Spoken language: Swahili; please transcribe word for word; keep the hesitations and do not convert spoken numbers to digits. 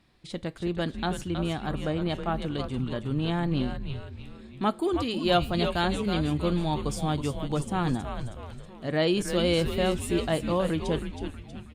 takriban asilimia arobaini ya pato la jumla duniani. Makundi ya wafanyakazi ni miongoni mwa wakosoaji wakubwa sana. Rais wa A F L C I O Richard